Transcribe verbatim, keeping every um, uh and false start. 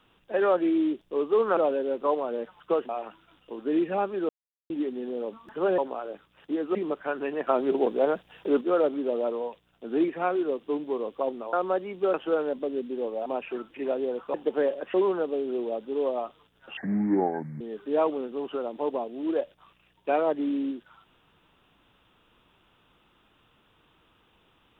အဲ့တော့ဒီဟိုသုံးနာလည်းပဲကောင်းပါတယ်စကော့ဟာဟိုဒီထားပြီးတော့ဒီအနေနဲ့တော့တော်ကောင်းပါတယ်ဒီအစိုးရမခံနိုင်တဲ့ဟာမျိုးပေါ့ဗျာအဲ့ပြောရပြီးတော့ကတော့ဒီထားပြီးတော့သုံးဖို့တော့ကောင်းတော့အမကြီးပြောဆွဲနေပတ်ပြီးတော့အမရှိပြည်လာရတော့တစ်ဖက်အဆုံးနဲ့ပဲလို့ကသူတို့ကတရားဝင်ဆုံးဆွဲတာမဟုတ်ပါဘူးတဲ့ဒါကဒီ